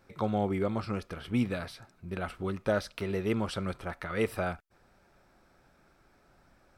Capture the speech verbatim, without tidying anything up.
cómo vivamos nuestras vidas, de las vueltas que le demos a nuestra cabeza.